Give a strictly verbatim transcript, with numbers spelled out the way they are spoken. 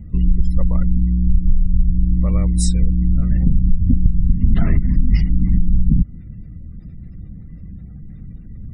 do trabalho. Palavra do Senhor. Amém. Amém.